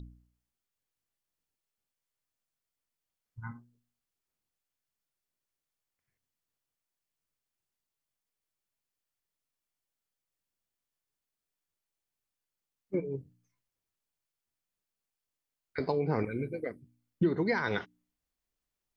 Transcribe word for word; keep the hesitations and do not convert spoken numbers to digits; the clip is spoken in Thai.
อืมแต่ตรงแถวนั้นก็แบบอยู่ทุกอย่างอ่ะ